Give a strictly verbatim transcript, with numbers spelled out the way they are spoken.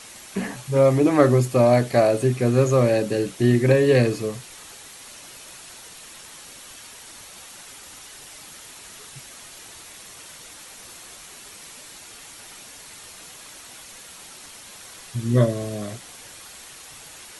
No, a mí no me gustaba casi, ¿qué es eso de- del tigre y eso? No.